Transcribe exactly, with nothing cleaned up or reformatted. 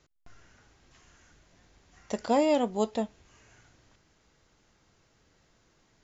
такая работа